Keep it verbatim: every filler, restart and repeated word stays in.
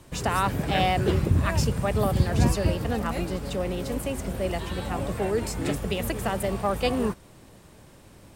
Staff, um, actually quite a lot of nurses are leaving and having to join agencies because they literally can't afford just the basics, as in parking.